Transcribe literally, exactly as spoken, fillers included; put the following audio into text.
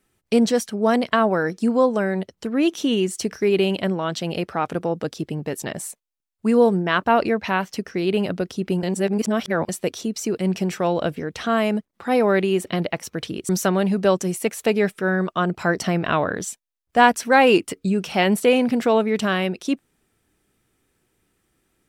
In just one hour, you will learn three keys to creating and launching a profitable bookkeeping business. We will map out your path to creating a bookkeeping business that keeps you in control of your time, priorities, and expertise from someone who built a six-figure firm on part-time hours. That's right. You can stay in control of your time, keep